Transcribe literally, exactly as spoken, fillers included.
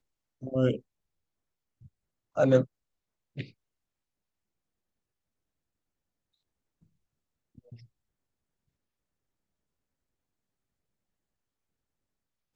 وانا